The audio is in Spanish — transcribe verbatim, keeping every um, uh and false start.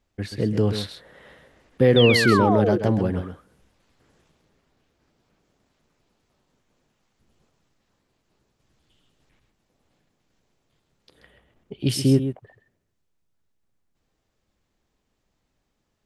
el dos. Pero sí, no, no era tan bueno. Y sí,